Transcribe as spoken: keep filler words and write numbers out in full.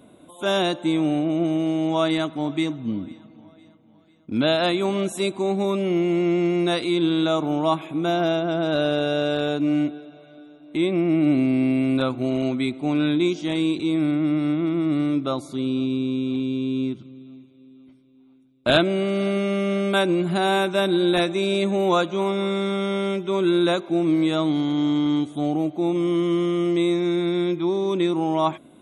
ويقبضن ما يمسكهن إلا الرحمن إنه بكل شيء بصير. أمن هذا الذي هو جند لكم ينصركم من دون الرحمن